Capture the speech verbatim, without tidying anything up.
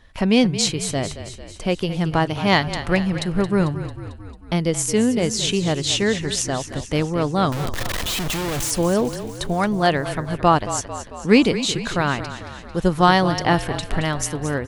"Come in," she said, taking him by the hand to bring him to her room. And as soon as she had assured herself that they were alone, she drew a soiled, torn letter from her bodice. "Read it," she cried, with a violent effort to pronounce the words.